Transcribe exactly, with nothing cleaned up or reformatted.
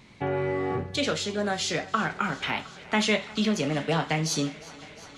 这首诗歌呢是二二拍，但是弟兄姐妹呢不要担心，